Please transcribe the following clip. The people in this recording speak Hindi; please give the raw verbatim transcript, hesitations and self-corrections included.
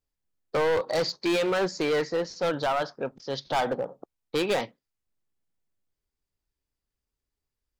तो H T M L, C S S और जावास्क्रिप्ट से स्टार्ट करो, ठीक है।